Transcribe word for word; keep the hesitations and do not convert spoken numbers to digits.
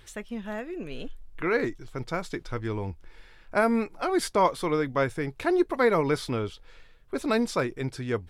Thank you for having me. Great. It's fantastic to have you along. Um, I always start sort of by saying, can you provide our listeners with an insight into your